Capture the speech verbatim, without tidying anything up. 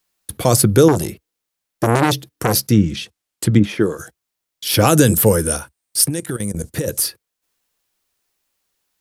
possibility, diminished prestige, to be sure. Schadenfreude, snickering in the pits.